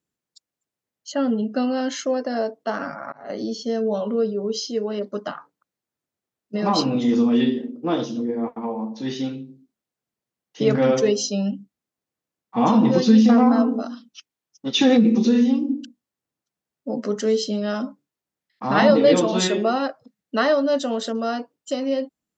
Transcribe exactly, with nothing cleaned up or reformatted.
像你刚刚说的打一些网络游戏，我也不打，没有那兴趣。你什么也那你什么业余爱好啊？追星、听也不追歌星，啊？听你不歌一般追星吗？般吧。你确定你不追星我不追星啊，哪啊？有你没有那种什追？么，哪有那种什么天天